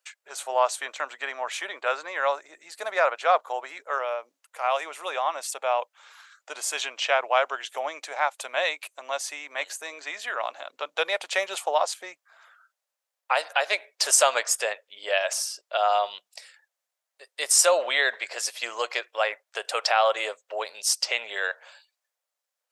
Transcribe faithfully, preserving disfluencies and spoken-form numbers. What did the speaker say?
his philosophy in terms of getting more shooting, doesn't he? Or he's going to be out of a job, Colby, he, or uh, Kyle. He was really honest about the decision Chad Weiberg is going to have to make unless he makes things easier on him. Doesn't he have to change his philosophy? I, I think to some extent, yes. Um, it's so weird because if you look at like the totality of Boynton's tenure,